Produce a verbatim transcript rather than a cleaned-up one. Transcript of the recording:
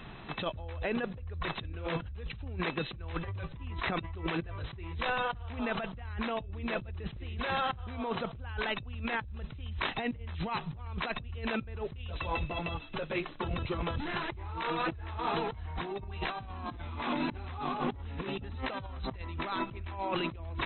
To all and the bigger bitch you know. The true niggas know that the peace come through and never cease. Nah, we never die, no, we never deceive. Nah, we multiply like we mathematics and then drop bombs like we in the Middle East. The bomb bomber, the bass boom drummer. Now y'all know who we are. We the stars, steady rocking all of y'all.